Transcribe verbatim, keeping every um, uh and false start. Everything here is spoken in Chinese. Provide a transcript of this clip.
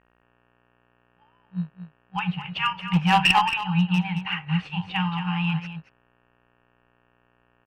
我以前就比较稍微有一点点弹性，这样的话也